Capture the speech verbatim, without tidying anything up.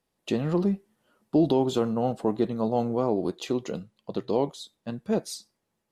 Generally, bulldogs are known for getting along well with children, other dogs, and pets.